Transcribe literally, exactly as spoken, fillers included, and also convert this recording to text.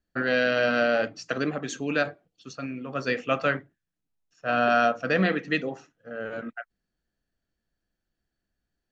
آه، تستخدمها بسهولة، خصوصا لغة زي فلاتر. ف... فدايما بتريد اوف.